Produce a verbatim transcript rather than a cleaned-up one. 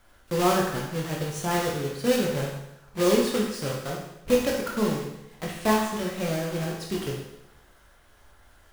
Veronica, who had been silently observing her, rose from the sofa, picked up the comb, and fastened her hair without speaking.